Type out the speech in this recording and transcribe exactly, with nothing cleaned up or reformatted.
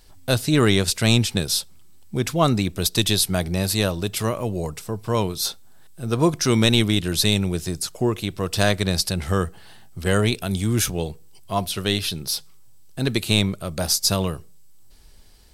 A Theory of Strangeness, which won the prestigious Magnesia Litera Award for Prose. The book drew many readers in with its quirky protagonist and her very unusual observations, and it became a bestseller.